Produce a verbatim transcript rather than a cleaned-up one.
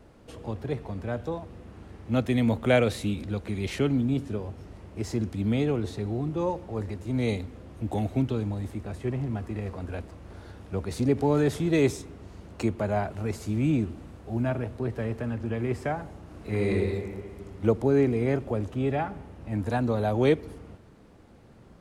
o tres contratos. No tenemos claro si lo que leyó el ministro es el primero, el segundo o el que tiene un conjunto de modificaciones en materia de contrato. Lo que sí le puedo decir es que para recibir una respuesta de esta naturaleza eh, lo puede leer cualquiera entrando a la web